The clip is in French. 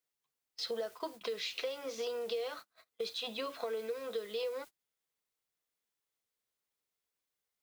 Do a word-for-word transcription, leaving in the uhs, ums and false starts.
Sous la coupe de Schlesinger, le studio prend le nom de Léon